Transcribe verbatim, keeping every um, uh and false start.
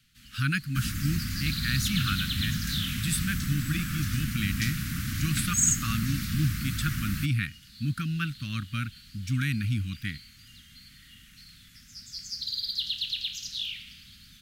حنک مشکوک ایک ایسی حالت ہے جس میں کھوپڑی کی دو پلیٹیں جو سخت تالو منہ کی چھت بنتی ہیں مکمل طور پر جڑے نہیں ہوتے۔